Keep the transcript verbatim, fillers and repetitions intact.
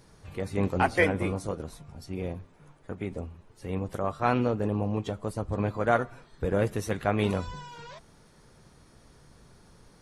que ha sido incondicional Atenti. con nosotros. Así que, repito, seguimos trabajando, tenemos muchas cosas por mejorar, pero este es el camino.